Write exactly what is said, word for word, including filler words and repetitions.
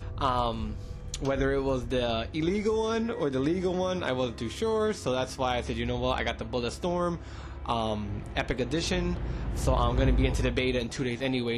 Um, whether it was the illegal one or the legal one, I wasn't too sure, so that's why I said, you know what, I got the Bulletstorm um, Epic Edition, so I'm going to be into the beta in two days anyway.